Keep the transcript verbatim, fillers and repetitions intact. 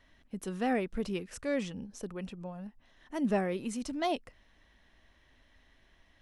"It's a very pretty excursion," said Winterbourne, "and very easy to make."